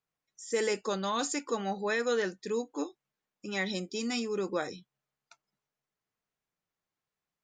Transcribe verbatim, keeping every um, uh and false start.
Se le conoce como juego del truco en Argentina y Uruguay.